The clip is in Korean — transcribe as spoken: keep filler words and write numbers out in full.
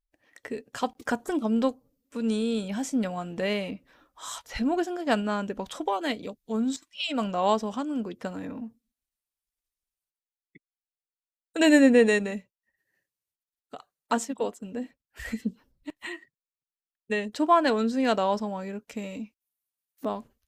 그 가- 같은 감독분이 하신 영화인데 아, 제목이 생각이 안 나는데 막 초반에 여- 원숭이 막 나와서 하는 거 있잖아요. 네네네네네네. 아, 아실 것 같은데. 네, 초반에 원숭이가 나와서 막 이렇게 막